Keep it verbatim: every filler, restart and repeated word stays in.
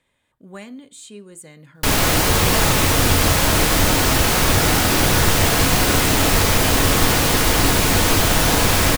When she was in her...